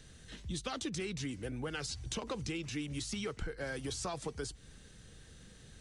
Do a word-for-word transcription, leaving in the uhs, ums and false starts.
You start to daydream, and when I talk of daydream, you see your uh, yourself with this